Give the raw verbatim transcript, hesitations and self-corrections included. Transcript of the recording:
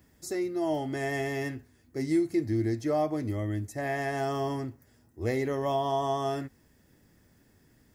Say no, man, but you can do the job when you're in town later on.